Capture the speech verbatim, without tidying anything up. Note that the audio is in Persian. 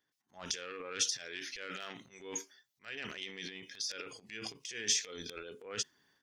ماجرا رو براش تعریف کردم. اون گفت مریم اگه میدونی پسر خوبیه خب چه اشکالی داره باش